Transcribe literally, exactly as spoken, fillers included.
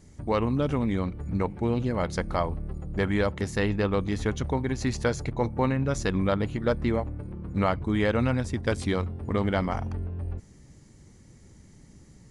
Quórum la reunión no pudo llevarse a cabo, debido a que seis de los dieciocho congresistas que componen la célula legislativa no acudieron a la citación programada.